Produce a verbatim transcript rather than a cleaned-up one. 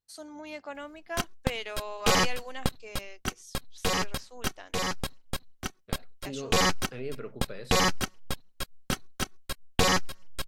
son muy económicas, pero hay algunas que, que sí resultan. Claro. No, a mí me preocupa eso.